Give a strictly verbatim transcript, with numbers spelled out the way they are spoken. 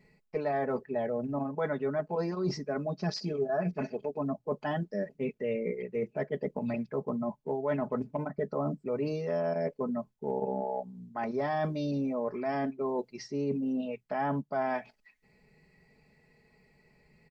Claro, claro. No, bueno, yo no he podido visitar muchas ciudades, tampoco conozco tantas. Este, de esta que te comento, conozco, bueno, conozco más que todo en Florida, conozco Miami, Orlando, Kissimmee, Tampa.